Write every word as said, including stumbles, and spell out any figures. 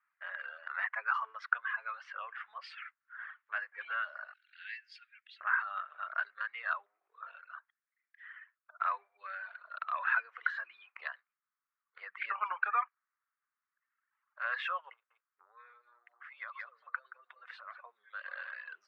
آه، محتاج اخلص كام حاجة بس الاول في مصر. بعد كده تمام. آه، عايز اسافر بصراحة آه، المانيا او آه، او آه، او حاجة في الخليج يعني. هي دي شغل وكده. آه، شغل و- وفي اكتر مكان برضه نفسي اروحهم، آه،